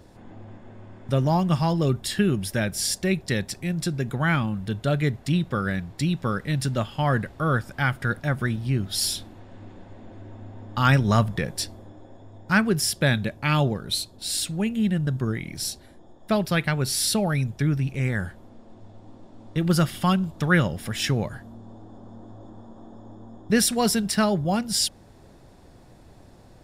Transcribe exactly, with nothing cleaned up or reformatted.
The long hollow tubes that staked it into the ground dug it deeper and deeper into the hard earth after every use. I loved it. I would spend hours swinging in the breeze. Felt like I was soaring through the air. It was a fun thrill for sure. This was until one